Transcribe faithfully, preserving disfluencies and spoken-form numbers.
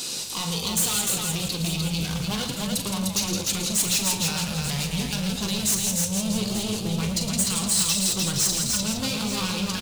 on the inside of the V W unit. One of the guns belonged to a twenty-six-year-old man in Maggie, and the police immediately went to his house to arrest him. And when they arrived